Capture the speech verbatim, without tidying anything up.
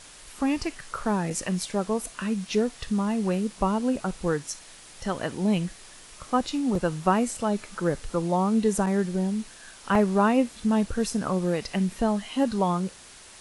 frantic cries and struggles, I jerked my way bodily upwards, till at length, clutching with a vice-like grip the long-desired rim, I writhed my person over it and fell headlong